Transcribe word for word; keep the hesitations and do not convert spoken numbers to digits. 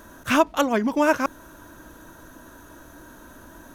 ครับอร่อยมากๆครับ